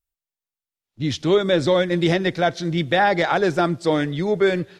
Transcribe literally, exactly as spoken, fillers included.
Die Ströme sollen in die Hände klatschen, die Berge allesamt sollen jubeln,